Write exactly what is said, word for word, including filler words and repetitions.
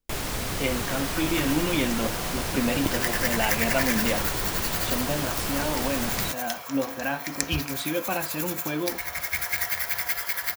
El Call of Duty, el uno y el dos, los primeros de la Guerra Mundial, son demasiado buenos. O sea, los gráficos, inclusive para hacer un juego